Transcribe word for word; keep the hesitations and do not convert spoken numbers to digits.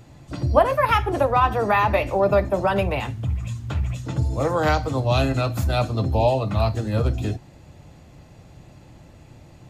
Whatever happened to the Roger Rabbit or like the, the Running Man? Whatever happened to lining up, snapping the ball, and knocking the other kid?